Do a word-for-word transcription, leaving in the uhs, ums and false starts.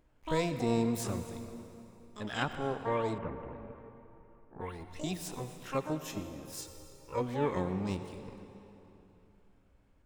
Pray, dame, something, an apple or a dumpling, or a piece of truckle cheese of your own making.